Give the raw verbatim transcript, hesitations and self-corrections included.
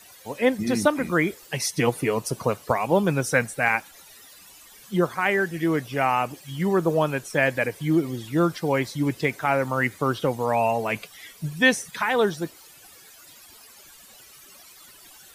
And mm-hmm. to some degree, I still feel it's a Cliff problem in the sense that you're hired to do a job. You were the one that said that if you it was your choice, you would take Kyler Murray first overall. Like this, Kyler's the